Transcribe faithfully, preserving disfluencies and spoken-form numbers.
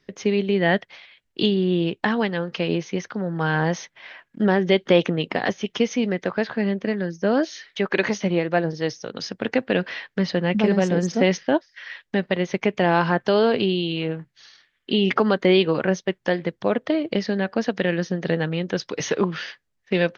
flexibilidad y, ah, bueno, aunque ahí sí es como más, más de técnica. Así que si me toca escoger entre los dos, yo creo que sería el baloncesto. No sé por qué, pero me suena que el Baloncesto. baloncesto me parece que trabaja todo y, y como te digo, respecto al deporte es una cosa, pero los entrenamientos, pues, uff,